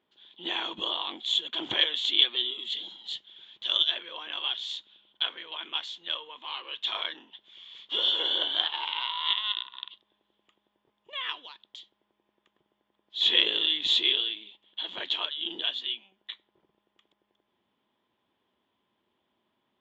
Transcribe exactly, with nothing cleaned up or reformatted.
now belongs to the Confederacy of Illusions. Tell every one of us, everyone must know of our return. Now what? Silly, silly, have I taught you nothing?